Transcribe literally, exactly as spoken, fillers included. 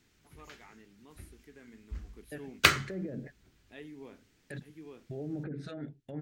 خرج عن النص كده من ام كلثوم. ارتجل. ايوه ايوه وام كلثوم